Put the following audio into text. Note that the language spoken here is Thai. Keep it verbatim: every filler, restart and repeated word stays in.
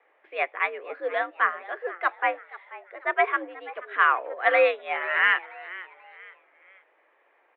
เสียใจอยู่ก็คือเรื่องป่าก็คือกลับไปก็จะไปทำดีๆกับเขาอะไรอย่างเงี้ย